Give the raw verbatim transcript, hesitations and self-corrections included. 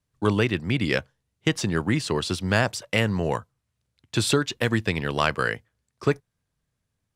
related media, hits in your resources, maps, and more. To search everything in your library, click